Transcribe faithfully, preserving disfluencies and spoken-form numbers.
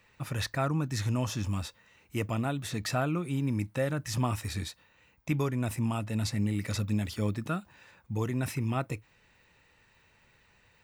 Να φρεσκάρουμε τις γνώσεις μας. Η επανάληψη εξάλλου είναι η μητέρα της μάθησης. Τι μπορεί να θυμάται ένας ενήλικας από την αρχαιότητα? Μπορεί να θυμάται